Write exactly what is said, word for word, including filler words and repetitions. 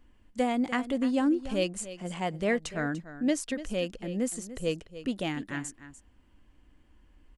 Then, after the young pigs had had their turn, Mister Pig and Missus Pig began asking,